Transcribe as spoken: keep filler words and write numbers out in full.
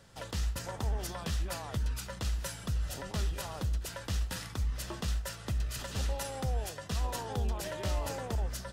Oh my god. Oh my god. Oh, oh my god.